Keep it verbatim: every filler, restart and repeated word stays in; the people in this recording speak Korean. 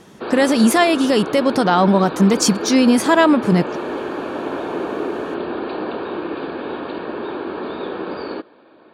그래서 이사 얘기가 이때부터 나온 것 같은데 집주인이 사람을 보냈고